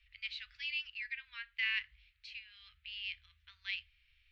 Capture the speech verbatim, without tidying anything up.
initial cleaning, you're going to want that to be a light